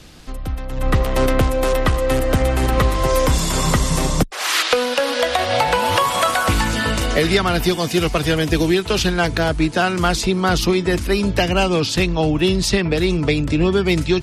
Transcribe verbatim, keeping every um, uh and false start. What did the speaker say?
El día amaneció con cielos parcialmente cubiertos en la capital, máximas hoy de treinta grados en Ourense, en Berín, veintinueve, veintiocho